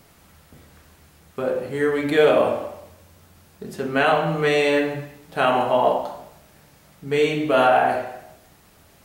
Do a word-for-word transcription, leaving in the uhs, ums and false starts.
But here we go. It's a Mountain Man tomahawk made by